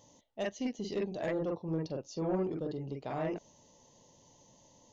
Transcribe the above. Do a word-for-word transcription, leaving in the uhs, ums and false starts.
Er zieht sich irgendeine Dokumentation über den legalen